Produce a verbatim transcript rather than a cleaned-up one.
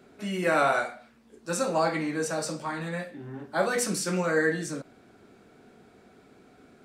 The, uh, doesn't Lagunitas have some pine in it? Mm-hmm. I have like some similarities in